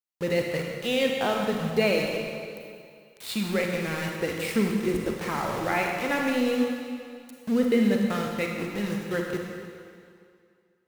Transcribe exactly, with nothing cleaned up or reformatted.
But at the end of the day, she recognized that truth is the power, right? And I mean, within the context, within the script, it's